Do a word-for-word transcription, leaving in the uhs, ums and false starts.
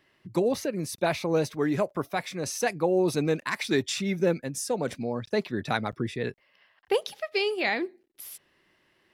goal setting specialist, where you help perfectionists set goals and then actually achieve them, and so much more. Thank you for your time. I appreciate it. Thank you for being here. I'm